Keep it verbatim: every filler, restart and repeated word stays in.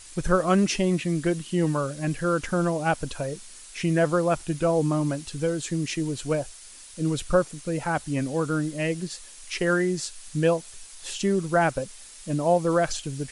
With her unchanging good humor and her eternal appetite, she never left a dull moment to those whom she was with, and was perfectly happy in ordering eggs, cherries, milk, stewed rabbit, and all the rest of the